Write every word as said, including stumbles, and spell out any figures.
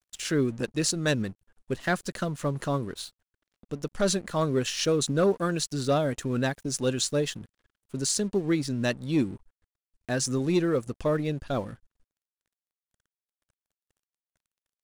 It's true that this amendment would have to come from Congress, but the present Congress shows no earnest desire to enact this legislation for the simple reason that you, as the leader of the party in power,